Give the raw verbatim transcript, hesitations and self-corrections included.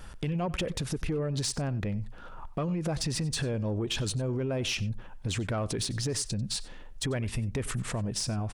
In an object of the pure understanding, only that is internal which has no relation, as regards its existence, to anything different from itself.